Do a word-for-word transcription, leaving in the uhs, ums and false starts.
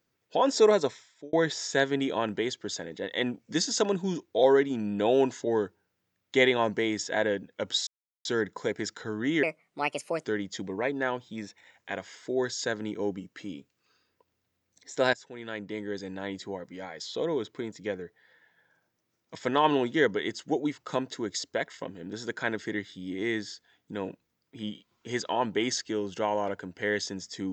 Juan Soto has a four seventy on base percentage, and, and this is someone who's already known for getting on base at an absurd clip. His career mark is four thirty-two, but right now he's at a four seventy O B P. Still has twenty-nine dingers and ninety-two R B Is. Soto is putting together a phenomenal year, but it's what we've come to expect from him. This is the kind of hitter he is. You know, he his on-base skills draw a lot of comparisons to